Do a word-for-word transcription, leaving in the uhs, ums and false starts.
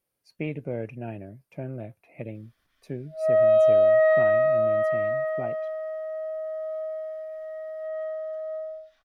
Speedbird Niner, turn left heading two seven zero, climb and maintain flight.